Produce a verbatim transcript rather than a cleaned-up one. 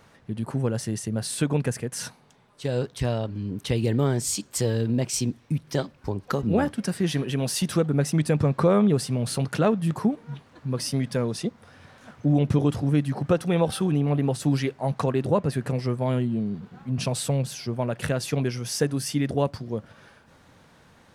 Et du coup, voilà, c'est, c'est ma seconde casquette. Tu as, tu, as, tu as également un site euh, maxime hutin point com. Ouais, tout à fait. J'ai, j'ai mon site web maxime hutin point com. Il y a aussi mon SoundCloud, du coup, Maxime Hutin aussi, où on peut retrouver, du coup, pas tous mes morceaux, uniquement les morceaux où j'ai encore les droits, parce que quand je vends une, une chanson, je vends la création, mais je cède aussi les droits pour